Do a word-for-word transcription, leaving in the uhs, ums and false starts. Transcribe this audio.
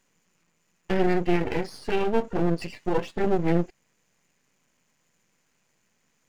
Einen D N S-Server kann man sich vorstellen wie ein